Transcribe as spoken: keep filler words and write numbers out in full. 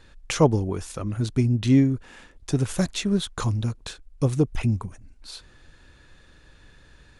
trouble with them has been due to the fatuous conduct of the penguins.